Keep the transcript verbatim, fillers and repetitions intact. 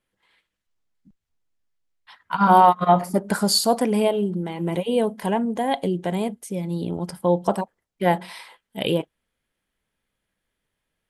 آه في التخصصات اللي هي المعمارية والكلام ده البنات يعني متفوقات على فكرة. يعني